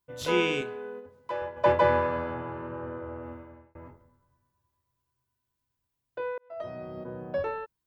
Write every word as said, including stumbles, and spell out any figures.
G,